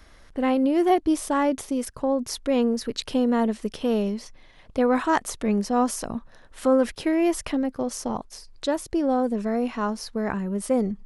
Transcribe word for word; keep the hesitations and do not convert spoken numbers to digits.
But I knew that besides these cold springs which came out of the caves, there were hot springs also, full of curious chemical salts, just below the very house where I was in.